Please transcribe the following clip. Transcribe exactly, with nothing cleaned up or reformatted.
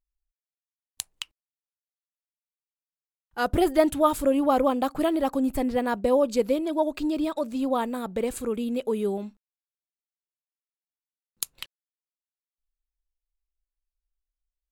President wa bũrũri wa Rwanda kwiranira kunyitanira na mbeũ njethi niguo gukinyeria uthii wa na mbere bũrũri-inĩ uyu.